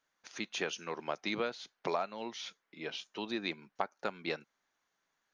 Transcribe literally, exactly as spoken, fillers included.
Fitxes normatives, plànols i estudi d'impacte ambiental.